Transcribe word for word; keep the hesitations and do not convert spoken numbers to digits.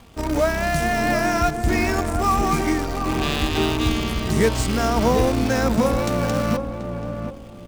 It's now or never.